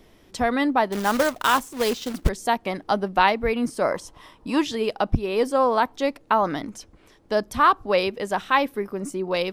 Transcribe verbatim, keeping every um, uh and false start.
determined by the number of oscillations per second of the vibrating source, usually a piezoelectric element. The top wave is a high-frequency wave